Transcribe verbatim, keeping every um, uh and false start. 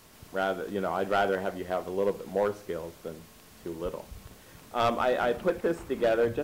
Rather, you know, I'd rather have you have a little bit more skills than too little. Um, I, I put this together just